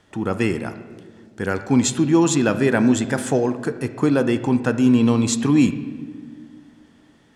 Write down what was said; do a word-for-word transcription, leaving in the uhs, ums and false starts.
cultura vera. Per alcuni studiosi la vera musica folk è quella dei contadini non istruiti,